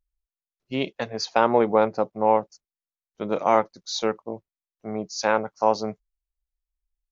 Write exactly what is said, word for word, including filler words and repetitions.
He and his family went up north to the Arctic Circle to meet Santa Clausen.